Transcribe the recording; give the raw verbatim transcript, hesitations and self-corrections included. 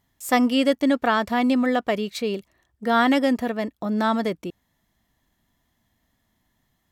സംഗീതത്തിനു പ്രാധാന്യമുള്ള പരീക്ഷയിൽ ഗാനഗന്ധർവൻ ഒന്നാമതെത്തി